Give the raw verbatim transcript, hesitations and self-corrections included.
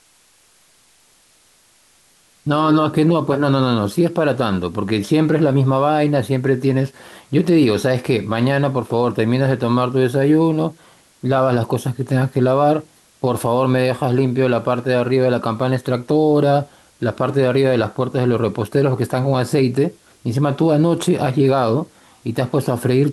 No, no, es que no, pues no, no, no, no, sí es para tanto, porque siempre es la misma vaina, siempre tienes, yo te digo, ¿sabes qué? Mañana, por favor, terminas de tomar tu desayuno, lavas las cosas que tengas que lavar, por favor, me dejas limpio la parte de arriba de la campana extractora, la parte de arriba de las puertas de los reposteros que están con aceite, y encima tú anoche has llegado y te has puesto a freír